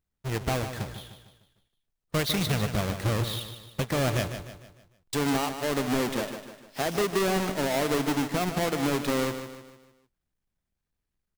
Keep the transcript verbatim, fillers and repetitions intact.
You're bellicose. Of course, he's never bellicose, but go ahead. They're not part of NATO. Have they been, or are they to become part of NATO?